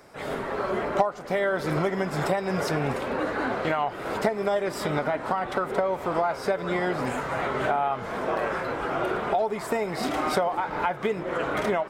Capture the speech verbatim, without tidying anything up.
partial tears and ligaments and tendons and, you know, tendonitis, and I've had chronic turf toe for the last seven years, and um, all these things. So I, I've been, you know,